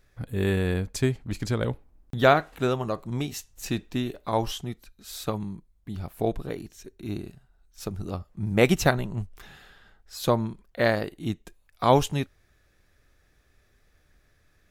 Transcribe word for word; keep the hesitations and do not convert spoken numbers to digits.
øh, til, vi skal til at lave? Jeg glæder mig nok mest til det afsnit, som vi har forberedt, øh, som hedder Magiterningen, som er et afsnit,